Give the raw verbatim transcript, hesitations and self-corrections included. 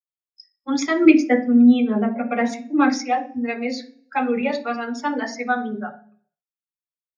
Un sandvitx de tonyina de preparació comercial tindrà més calories basant-se en la seva mida.